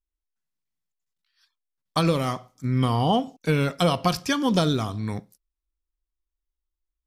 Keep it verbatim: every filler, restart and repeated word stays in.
Allora, no. Eh, allora, partiamo dall'anno.